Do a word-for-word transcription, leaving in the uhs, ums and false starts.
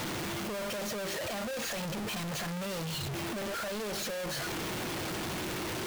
Look as if everything depends on me. The prayer says,